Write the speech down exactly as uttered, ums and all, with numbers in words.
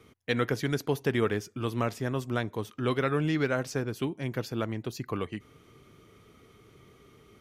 En ocasiones posteriores, los marcianos blancos lograron liberarse de su encarcelamiento psicológico.